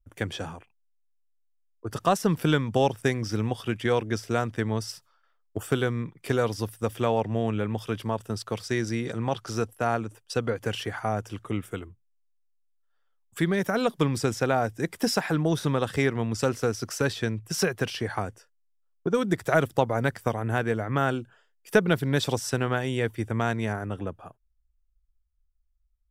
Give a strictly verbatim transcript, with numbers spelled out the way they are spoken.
بكم شهر. وتقاسم فيلم بور ثينجز للمخرج يورغس لانثيموس وفيلم كيلرز اوف ذا فلاور مون للمخرج مارتن سكورسيزي المركز الثالث بسبع ترشيحات لكل فيلم. وفيما يتعلق بالمسلسلات، اكتسح الموسم الأخير من مسلسل سكسيشن تسع ترشيحات. وإذا ودك تعرف طبعا أكثر عن هذه الأعمال، كتبنا في النشرة السينمائية في ثمانية عن أغلبها.